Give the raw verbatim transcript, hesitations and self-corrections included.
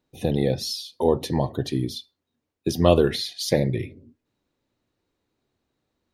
Phineas, or Timocrates. His mother's Sandy.